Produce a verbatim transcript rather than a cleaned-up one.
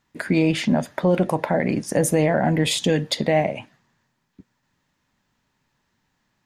the creation of political parties as they are understood today.